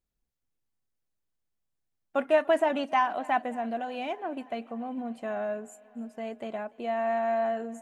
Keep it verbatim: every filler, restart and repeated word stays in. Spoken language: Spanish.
Porque pues ahorita, o sea, pensándolo bien, ahorita hay como muchas, no sé, terapias